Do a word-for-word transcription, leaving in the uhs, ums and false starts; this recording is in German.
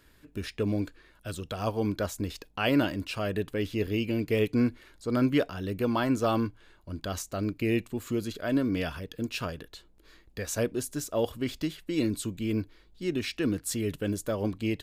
Bestimmung also darum, dass nicht einer entscheidet, welche Regeln gelten, sondern wir alle gemeinsam und das dann gilt, wofür sich eine Mehrheit entscheidet. Deshalb ist es auch wichtig, wählen zu gehen. Jede Stimme zählt, wenn es darum geht,